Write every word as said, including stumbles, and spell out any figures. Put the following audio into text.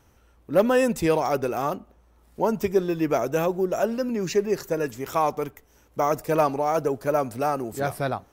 ولما ينتهي رعد الآن وانتقل للي بعدها أقول علمني وش اللي اختلج في خاطرك بعد كلام رعد أو كلام فلان وفلان. يا سلام.